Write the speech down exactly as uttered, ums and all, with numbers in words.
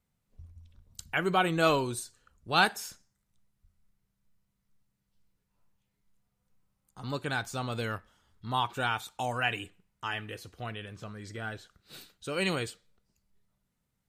Everybody knows what? I'm looking at some of their mock drafts already. I am disappointed in some of these guys. So anyways,